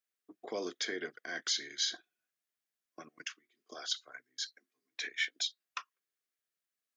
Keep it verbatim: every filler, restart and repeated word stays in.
qualitative axes on which we can classify these implementations.